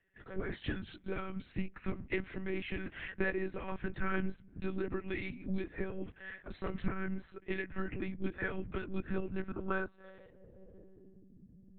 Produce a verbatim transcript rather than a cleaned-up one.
questions um, seek some information that is oftentimes deliberately withheld, sometimes inadvertently withheld, but withheld nevertheless.